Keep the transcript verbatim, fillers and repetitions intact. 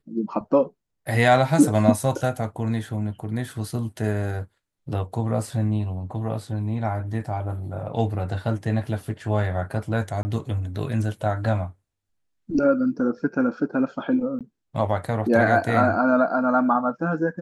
ومحطات. هي على حسب، انا اصلا طلعت على الكورنيش، ومن الكورنيش وصلت آه، لكوبري قصر النيل، ومن كوبري قصر النيل عديت على الاوبرا، دخلت هناك لفيت شويه، بعد كده طلعت على الدقي، من الدقي نزلت على الجامعه. لا ده انت لفيتها لفيتها لفه حلوه قوي. اه بعد كده رحت يعني. راجع تاني. انا انا أنا لما عملتها زي